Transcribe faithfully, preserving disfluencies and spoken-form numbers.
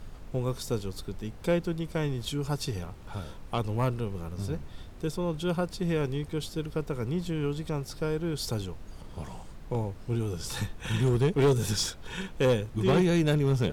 音楽スタジオを作っていっかいとにかいにじゅうはちへや、はい、あのワンルームがあるんですね、うん、でそのじゅうはちへや入居している方がにじゅうよじかん使えるスタジオ、あら無料ですね。無料で無料です、えー、奪い合いになりません。